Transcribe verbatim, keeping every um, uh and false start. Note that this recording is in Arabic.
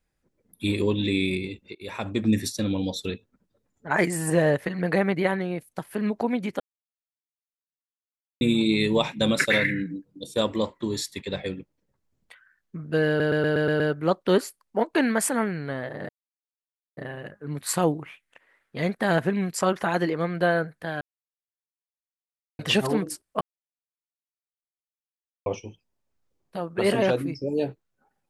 يقول لي يحببني في السينما المصرية. عايز آه، فيلم جامد يعني، طب فيلم كوميدي طب. في واحدة مثلا فيها بلوت تويست كده حلو. بلوت تويست ممكن مثلا آه، المتسول. يعني انت فيلم المتسول بتاع عادل امام ده، انت انت شفت متسول. المتس... آه، اه شوف. طب ايه بس مش رايك قديم فيه؟ شوية.